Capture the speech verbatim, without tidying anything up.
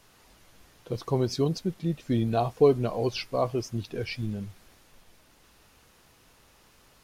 Das Kommissionsmitglied für die nachfolgende Aussprache ist nicht erschienen.